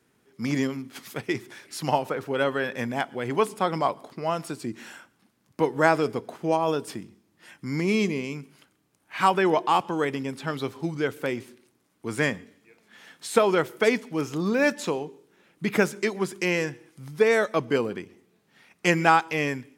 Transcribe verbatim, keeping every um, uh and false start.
medium faith, small faith, whatever, in that way. He wasn't talking about quantity, but rather the quality, meaning how they were operating in terms of who their faith was in. So their faith was little because it was in their ability and not in